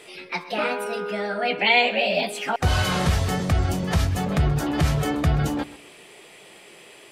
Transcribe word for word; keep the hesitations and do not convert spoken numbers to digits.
I've got to go away, baby, it's cold.